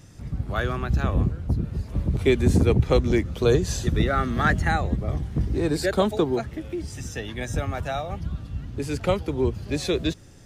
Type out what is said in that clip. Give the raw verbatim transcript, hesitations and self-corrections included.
Why you on my towel? Kid, this is a public place. Yeah, but you're on my towel, bro. Yeah, this is comfortable. What the fucking beach to say? You gonna sit on my towel? This is comfortable. This should, this